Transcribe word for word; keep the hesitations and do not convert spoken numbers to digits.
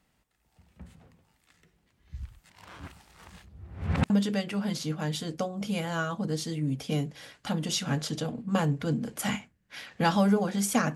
他们这边就很喜欢是冬天啊，或者是雨天，他们就喜欢吃这种慢炖的菜。然后如果是夏